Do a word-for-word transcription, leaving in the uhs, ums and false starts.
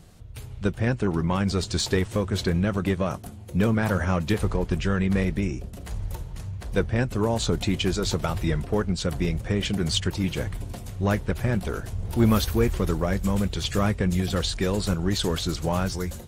The Panther reminds us to stay focused and never give up, no matter how difficult the journey may be. The Panther also teaches us about the importance of being patient and strategic. Like the Panther, we must wait for the right moment to strike and use our skills and resources wisely,